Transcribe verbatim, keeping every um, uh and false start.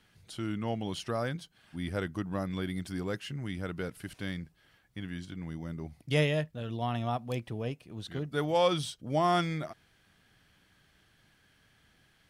to normal Australians. We had a good run leading into the election. We had about fifteen interviews, didn't we, Wendell? Yeah, yeah. They were lining them up week to week. It was good. Yeah, there was one